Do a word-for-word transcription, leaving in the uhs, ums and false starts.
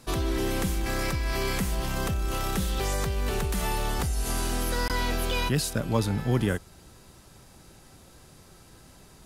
Yes, that was an audio.